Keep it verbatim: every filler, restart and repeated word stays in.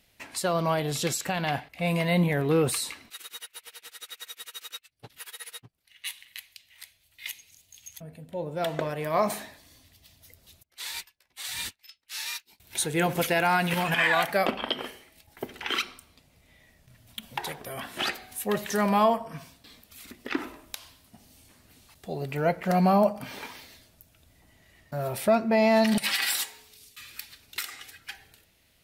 solenoid is just kind of hanging in here loose. We can pull the valve body off. So if you don't put that on, you won't have lockup. Take the fourth drum out. Pull the direct drum out. Uh, front band.